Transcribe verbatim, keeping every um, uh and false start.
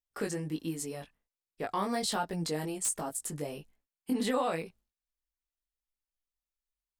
Couldn't be easier. Your online shopping journey starts today. Enjoy!